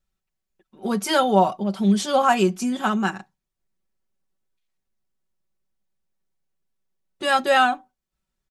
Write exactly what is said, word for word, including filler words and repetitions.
我记得我我同事的话也经常买。对啊，对啊。